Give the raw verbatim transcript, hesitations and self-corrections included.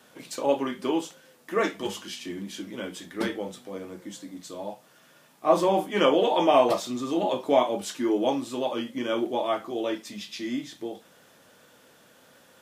guitar, but it does. Great buskers tune. It's a, you know, it's a great one to play on an acoustic guitar. As of, you know, a lot of my lessons, there's a lot of quite obscure ones. There's a lot of, you know, what I call eighties cheese, but